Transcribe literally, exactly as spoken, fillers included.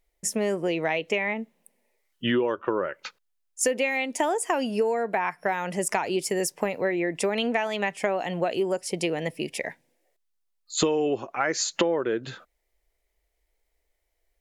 smoothly, right, Darren? You are correct. So Darren, tell us how your background has got you to this point where you're joining Valley Metro and what you look to do in the future. So I started